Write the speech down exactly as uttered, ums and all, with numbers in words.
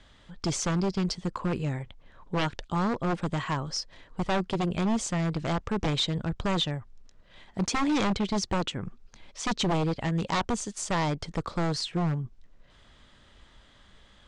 descended into the courtyard, walked all over the house without giving any sign of approbation or pleasure, until he entered his bedroom, situated on the opposite side to the closed room.